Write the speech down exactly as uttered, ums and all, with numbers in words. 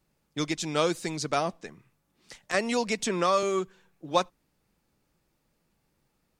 You'll get to know things about them. And you'll get to know what